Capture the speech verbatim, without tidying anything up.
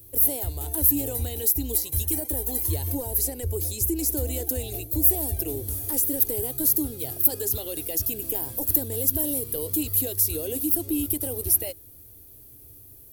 Θέαμα αφιερωμένο στη μουσική και τα τραγούδια που άφησαν εποχή στην ιστορία του ελληνικού θεάτρου. Αστραφτερά κοστούμια, φαντασμαγορικά σκηνικά, οκταμέλες μπαλέτο και οι πιο αξιόλογοι ηθοποιοί και τραγουδιστές.